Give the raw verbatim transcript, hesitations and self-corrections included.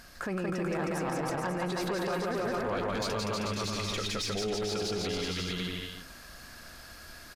clinging to the outside, and then just float away.